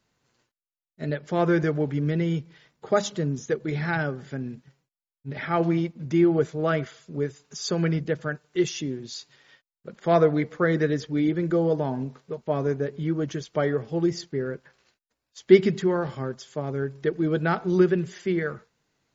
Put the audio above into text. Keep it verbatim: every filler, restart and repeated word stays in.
And that, Father, there will be many questions that we have and, and how we deal with life with so many different issues. But Father, we pray that as we even go along, Father, that you would just by your Holy Spirit speak into our hearts, Father, that we would not live in fear,